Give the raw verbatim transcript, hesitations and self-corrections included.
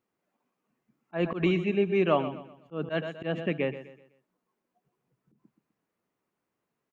I could easily be wrong, so that's just a guess.